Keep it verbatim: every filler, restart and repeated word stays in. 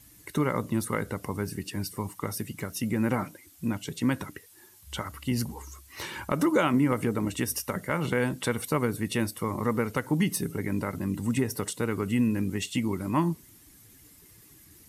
która odniosła etapowe zwycięstwo w klasyfikacji generalnej na trzecim etapie. Czapki z głów. A druga miła wiadomość jest taka, że czerwcowe zwycięstwo Roberta Kubicy w legendarnym dwudziestoczterogodzinnym wyścigu Le Mans